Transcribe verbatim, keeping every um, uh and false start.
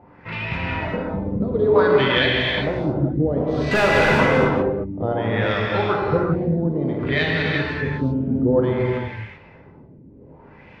W M D X eleven point seven on a uh, overcast morning again. Gordy.